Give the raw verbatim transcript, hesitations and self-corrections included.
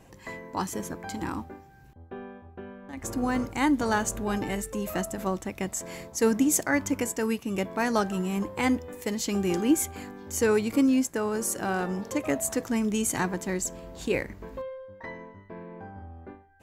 bosses up to now. Next one and the last one is the festival tickets. So these are tickets that we can get by logging in and finishing dailies. So you can use those um, tickets to claim these avatars here.